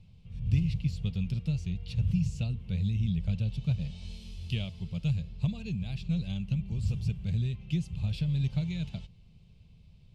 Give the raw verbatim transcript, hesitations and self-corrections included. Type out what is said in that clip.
देश की स्वतंत्रता से छत्तीस साल पहले ही लिखा जा चुका है। क्या आपको पता है हमारे नेशनल एंथम को सबसे पहले किस भाषा में लिखा गया था?